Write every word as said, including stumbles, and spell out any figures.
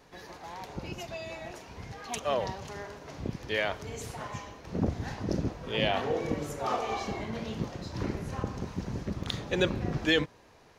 Taking oh. over. Yeah. This side. Yeah. And the the